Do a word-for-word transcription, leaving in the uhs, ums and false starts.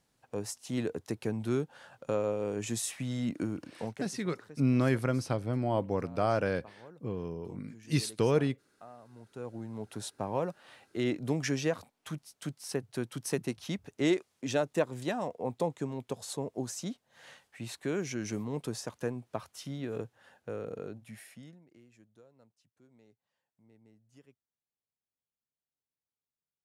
Sigur, noi vrem să avem o abordare uh, istorică, monteur ou une monteuse parole, et donc je gère toute, toute, cette, toute cette équipe et j'interviens en tant que monteur son aussi, puisque je, je monte certaines parties euh, euh, du film et je donne un petit peu mes, mes, mes directives.